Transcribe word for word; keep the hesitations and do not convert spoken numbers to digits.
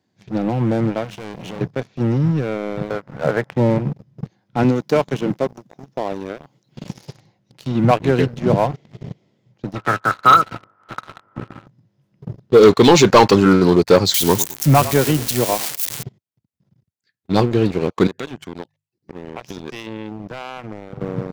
Finalement, même là, je j'avais pas fini euh, avec une- un auteur que j'aime pas beaucoup par ailleurs, qui est Ok. Marguerite Duras. Ça dit quelque chose? Euh, comment j'ai pas entendu le nom de l'auteur, excuse-moi. Marguerite Duras. Marguerite Duras, je connais pas du tout, non. Euh, Ah, C'était une dame euh,